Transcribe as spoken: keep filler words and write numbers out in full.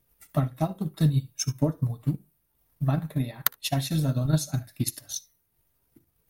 Per tal d'obtenir suport mutu, van crear xarxes de dones anarquistes.